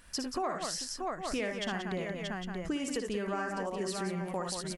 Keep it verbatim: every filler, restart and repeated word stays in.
Of course, of course, Pierre chimed in. Pleased at the arrival of his reinforcements.